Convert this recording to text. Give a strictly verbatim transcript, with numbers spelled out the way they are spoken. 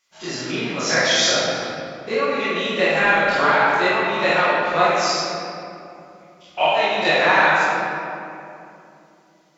is meaningless exercise. They don't even need to have a draft. They don't need to have a place. All they need to have